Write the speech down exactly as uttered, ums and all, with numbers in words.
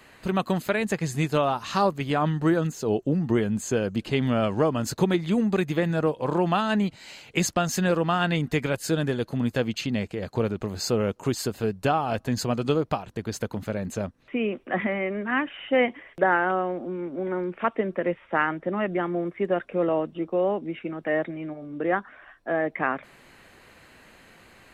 Prima conferenza che si intitola How the Umbrians o Umbrians Became Romans, come gli Umbri divennero romani, espansione romana, integrazione delle comunità vicine, che è a cura del professor Christopher Dart. Insomma, da dove parte questa conferenza? Sì, eh, nasce da un, un fatto interessante. Noi abbiamo un sito archeologico vicino Terni in Umbria, eh, Car.